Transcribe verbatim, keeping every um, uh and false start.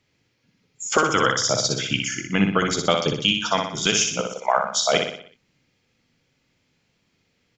Further excessive heat treatment brings about the decomposition of the martensite.